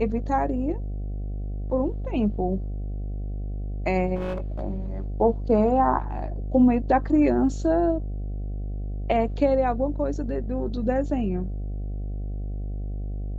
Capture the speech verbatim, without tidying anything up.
evitaria por um tempo, é, é, porque a, com medo da criança é, querer alguma coisa de, do, do desenho.